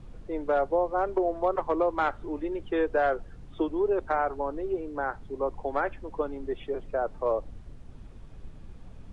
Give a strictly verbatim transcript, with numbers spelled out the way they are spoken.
و واقعا به عنوان حالا مسئولینی که در صدور پروانه این محصولات کمک میکنیم به شرکت ها